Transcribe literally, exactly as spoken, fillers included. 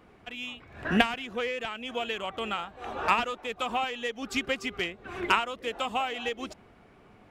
নারী হয়ে রানী বলে রটনা, আরো তেতো হয় লেবু চিপে চিপে, আরো তেতো হয় লেবু